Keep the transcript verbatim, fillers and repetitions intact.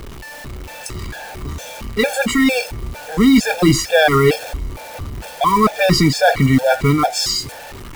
Infantry, reasonably scary. Armor-piercing secondary weapon, that's